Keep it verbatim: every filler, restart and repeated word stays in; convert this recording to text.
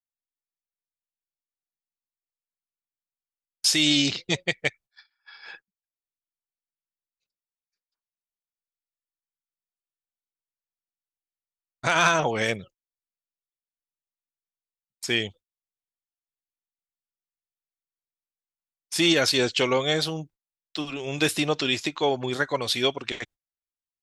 Sí, ah, bueno, sí. Sí, así es. Cholón es un, tur- un destino turístico muy reconocido porque